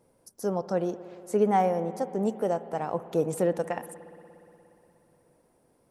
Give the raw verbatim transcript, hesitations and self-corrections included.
質も取りすぎないように、ちょっと肉だったら オーケー にするとか。